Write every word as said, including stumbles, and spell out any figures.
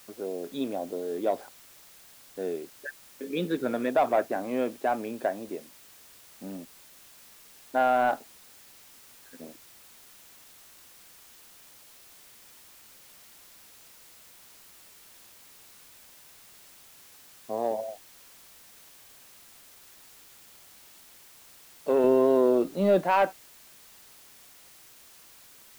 那个疫苗的药厂。对，名字可能没办法讲，因为比较敏感一点。嗯，那。嗯 哦，呃，因为他